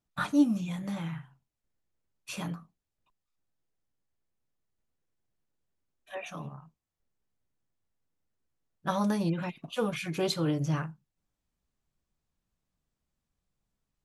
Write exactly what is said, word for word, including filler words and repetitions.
啊，一年呢？天呐，分手了，然后那你就开始正式追求人家。